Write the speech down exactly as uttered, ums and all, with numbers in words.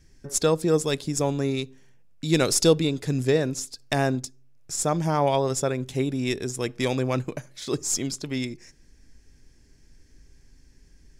It still feels like he's only, you know, still being convinced, and somehow all of a sudden Katie is like the only one who actually seems to be